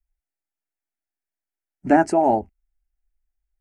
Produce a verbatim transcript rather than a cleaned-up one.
That's all.